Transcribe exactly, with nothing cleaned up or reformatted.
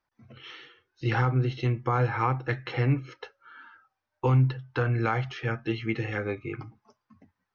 Sie haben sich den Ball hart erkämpft und dann leichtfertig wieder hergegeben.